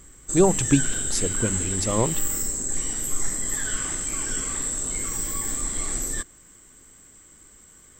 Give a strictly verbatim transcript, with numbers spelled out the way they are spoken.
We ought to beat them, said Gwendolen's aunt.